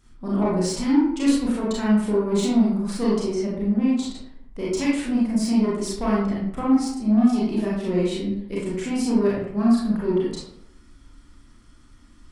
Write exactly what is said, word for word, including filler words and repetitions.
On August tenth, just before time for resuming hostilities had been reached, they tactfully conceded this point and promised immediate evacuation if the treaty were at once concluded.